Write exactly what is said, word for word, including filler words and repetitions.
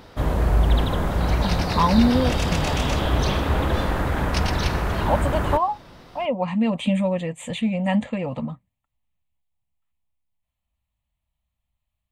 桃木，桃子的桃。哎，我还没有听说过这个词，是云南特有的吗？